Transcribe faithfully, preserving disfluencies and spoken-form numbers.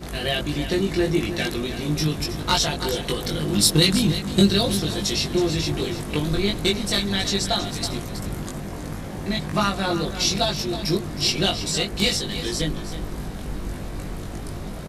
Reabilitării clădirii teatrului din Giurgiu, așa că tot răul spre bine. Între optsprezece și douăzeci și doi octombrie, ediția din acest an festiv va avea loc și la Giurgiu și la Ruse, piese de prezent.